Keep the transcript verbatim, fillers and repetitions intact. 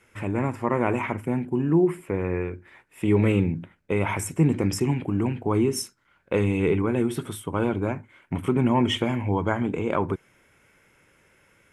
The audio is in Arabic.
خلاني اتفرج عليه حرفيا كله في في يومين. آه، حسيت ان تمثيلهم كلهم كويس. آه، الولا يوسف الصغير ده المفروض ان هو مش فاهم هو بيعمل ايه او